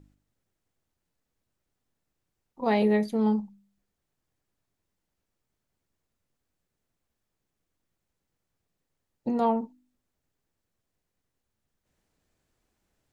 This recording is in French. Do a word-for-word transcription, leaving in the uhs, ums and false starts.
Ouais, exactement. Non.